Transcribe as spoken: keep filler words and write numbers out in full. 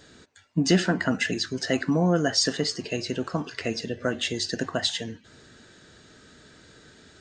Different countries will take more or less sophisticated or complicated approaches to the question.